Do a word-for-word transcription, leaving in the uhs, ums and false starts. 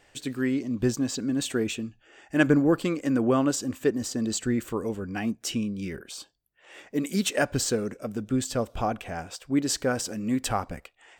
degree in business administration, and I've been working in the wellness and fitness industry for over nineteen years. In each episode of the Boost Health podcast, we discuss a new topic